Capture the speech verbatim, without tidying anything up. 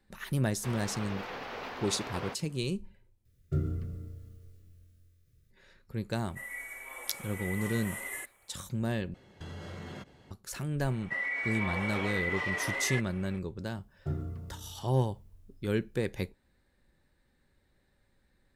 많이 말씀을 하시는 곳이 바로 책이. 그러니까 여러분 오늘은 정말 상담의 만나고요, 여러분 주치의 만나는 것보다 더 십 배, 백